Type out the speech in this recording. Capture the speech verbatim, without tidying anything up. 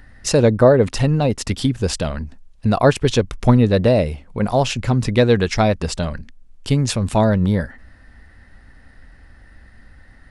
set a guard of ten knights to keep the stone, and the archbishop appointed a day when all should come together to try at the stone, kings from far and near.